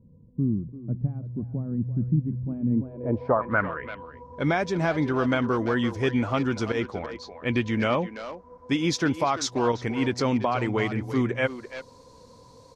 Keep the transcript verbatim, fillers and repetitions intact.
Food, a task requiring strategic planning and sharp memory. Imagine having to remember where you've hidden hundreds of acorns. And did you know? The eastern fox squirrel can eat its own body weight in food every